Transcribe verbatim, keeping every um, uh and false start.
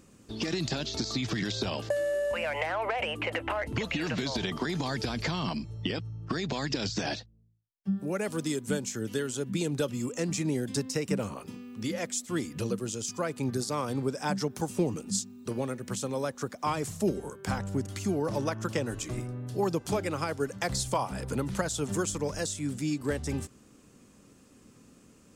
Get in touch to see for yourself. We are now ready to depart. Book your visit at graybar dot com. Yep, Graybar does that. Whatever the adventure, there's a B M W engineered to take it on. The X three delivers a striking design with agile performance. The one hundred percent electric i four packed with pure electric energy. Or the plug-in hybrid X five, an impressive, versatile S U V granting